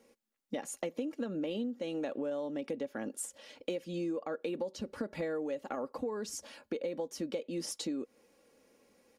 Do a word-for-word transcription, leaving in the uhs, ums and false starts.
Yes, I think the main thing that will make a difference, if you are able to prepare with our course, be able to get used to